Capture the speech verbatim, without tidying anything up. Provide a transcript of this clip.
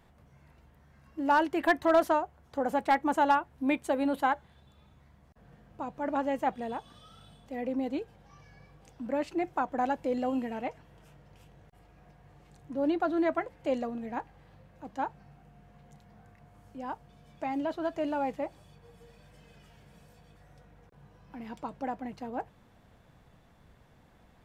लाल तिखट थोडंसं, थोडासा चाट मसाला, मीठ चवीनुसार. पापड भाजायचं आपल्याला, त्यासाठी मी आधी ब्रशने पापडाला तेल लावून घेणार आहे. दोन्ही बाजूने आपण तेल लावून घेणार. आता या पॅनला सुद्धा तेल लावायचं आहे आणि हा पापड आपण याच्यावर